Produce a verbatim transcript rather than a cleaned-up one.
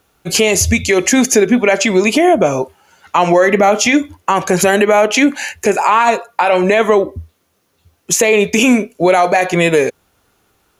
You can't speak your truth to the people that you really care about. I'm worried about you. I'm concerned about you. Because I, I don't never say anything without backing it up.